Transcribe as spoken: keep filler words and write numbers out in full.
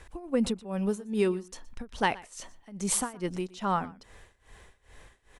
Poor Winterbourne was amused, perplexed, and decidedly charmed.